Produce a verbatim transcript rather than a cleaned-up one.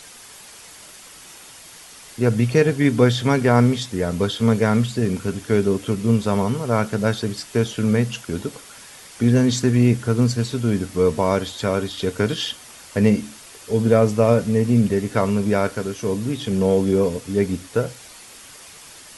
Ya bir kere bir başıma gelmişti, yani başıma gelmiş dedim, Kadıköy'de oturduğum zamanlar arkadaşla bisiklet sürmeye çıkıyorduk. Birden işte bir kadın sesi duyduk, böyle bağırış çağırış yakarış. Hani o biraz daha ne diyeyim, delikanlı bir arkadaş olduğu için ne oluyor ya gitti.